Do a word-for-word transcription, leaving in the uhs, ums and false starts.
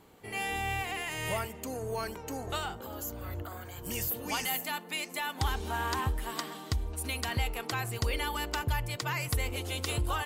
One, two, one, two. Uh. Smart on it. Miss Wiz. Wadatapita mwapaka. Sningaleke mkazi wina wepaka tipaise. Ichichiko